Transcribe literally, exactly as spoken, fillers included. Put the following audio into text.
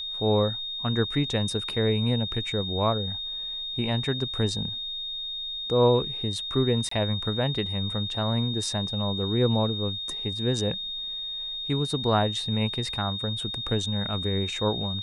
for, under pretense of carrying in a pitcher of water, he entered the prison, though his prudence having prevented him from telling the sentinel the real motive of his visit. He was obliged to make his conference with the prisoner a very short one.